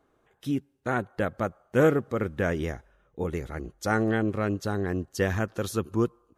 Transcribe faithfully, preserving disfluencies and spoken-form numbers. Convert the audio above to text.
kita dapat terperdaya oleh rancangan-rancangan jahat tersebut